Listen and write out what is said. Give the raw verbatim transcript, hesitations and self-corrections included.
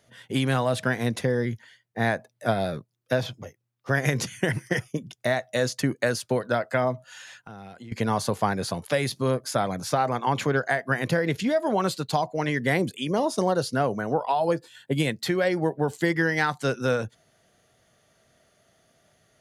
Email us, Grant and Terry at uh, S. Wait, Grant and Terry at S two S sport dot com. Uh, you can also find us on Facebook, Sideline to Sideline, on Twitter at Grant and Terry. And if you ever want us to talk one of your games, email us and let us know, man. We're always, again, two A, we're, we're figuring out the the